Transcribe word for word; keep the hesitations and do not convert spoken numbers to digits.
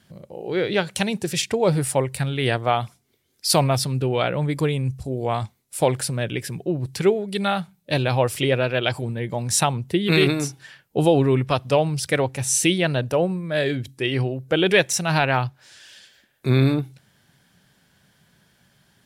Och jag kan inte förstå hur folk kan leva, sådana som då är, om vi går in på folk som är liksom otrogna eller har flera relationer igång samtidigt mm. och var orolig på att de ska råka se när de är ute ihop. Eller du vet, såna här... Mm.